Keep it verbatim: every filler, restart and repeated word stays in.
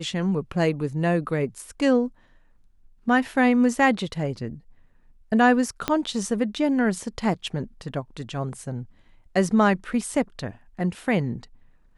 were played with no great skill, my frame was agitated, and I was conscious of a generous attachment to Doctor Johnson as my preceptor and friend,